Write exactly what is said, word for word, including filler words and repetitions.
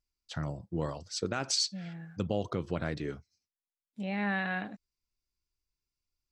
external world. So that's yeah. the bulk of what I do. Yeah.